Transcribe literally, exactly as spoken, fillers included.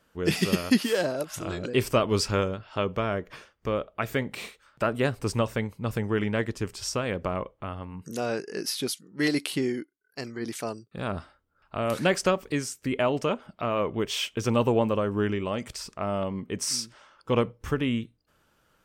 with uh, yeah, absolutely. Uh, if that was her her bag. But I think that yeah, there's nothing nothing really negative to say about. Um, no, it's just really cute and really fun. Yeah. Uh, next up is The Elder, uh, which is another one that I really liked. Um, it's mm. got a pretty